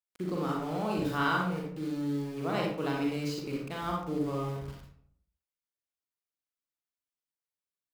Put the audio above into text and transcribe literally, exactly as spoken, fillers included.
plus comme avant, il rame, et puis voilà, il faut l'amener chez quelqu'un pour... euh,